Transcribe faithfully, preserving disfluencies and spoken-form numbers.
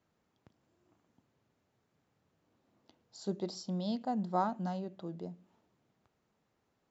суперсемейка два на ютубе